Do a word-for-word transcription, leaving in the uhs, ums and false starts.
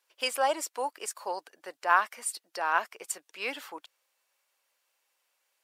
His latest book is called The Darkest Dark. It's a beautiful